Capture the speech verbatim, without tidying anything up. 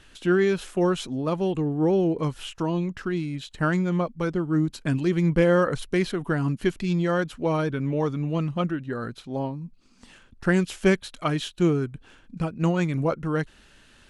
Mysterious force leveled a row of strong trees, tearing them up by the roots and leaving bare a space of ground fifteen yards wide and more than one hundred yards long. Transfixed I stood, not knowing in what direction.